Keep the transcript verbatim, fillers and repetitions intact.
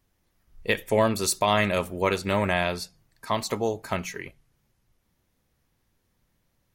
It forms the spine of what is known as Constable Country.